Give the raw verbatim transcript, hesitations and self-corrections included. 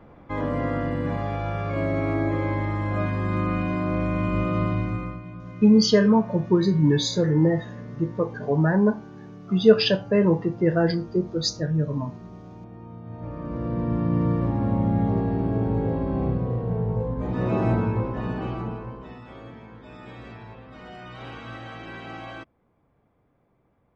Initialement composée d'une seule nef d'époque romane, plusieurs chapelles ont été rajoutées postérieurement.